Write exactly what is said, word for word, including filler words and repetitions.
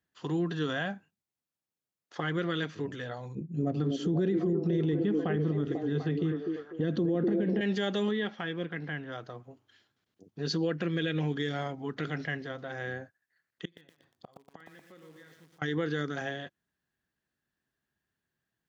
Fruit जो है fibre वाले फ्रूट ले रहा हूँ, मतलब शुगरी फ्रूट नहीं लेके फाइबर वाले, जैसे कि या तो वाटर कंटेंट ज्यादा हो या फाइबर कंटेंट ज्यादा हो। जैसे वाटरमेलन हो गया, वाटर कंटेंट ज्यादा है, ठीक है। अब पाइनएप्पल हो गया, उसमें फाइबर ज्यादा है।